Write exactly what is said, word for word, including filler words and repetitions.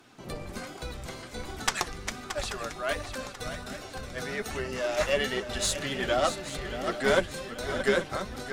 That should work, right? Maybe if we uh, edit it, just speed it up. We're good? We're good? Huh?